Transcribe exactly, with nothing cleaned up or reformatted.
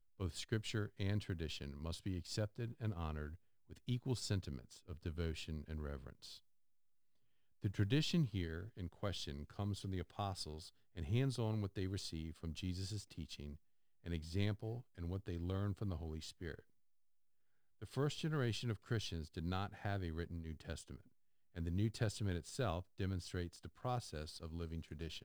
Both scripture and tradition must be accepted and honored with equal sentiments of devotion and reverence. The tradition here in question comes from the apostles and hands on what they received from Jesus' teaching, an example, and what they learned from the Holy Spirit. The first generation of Christians did not have a written New Testament, and the New Testament itself demonstrates the process of living tradition.